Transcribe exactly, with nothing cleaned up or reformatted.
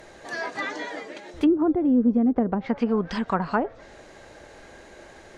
তিন ঘন্টার এই অভিযানে তার বাসা থেকে উদ্ধার করা হয়